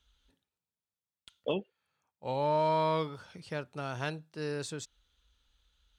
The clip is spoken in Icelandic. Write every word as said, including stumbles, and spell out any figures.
oh. og hérna hendið þessu